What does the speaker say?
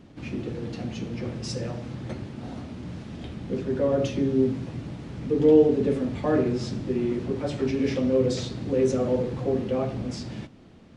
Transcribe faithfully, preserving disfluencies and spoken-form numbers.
She did attempt to enjoin the sale. Uh, with regard to the role of the different parties, the request for judicial notice lays out all the recorded documents.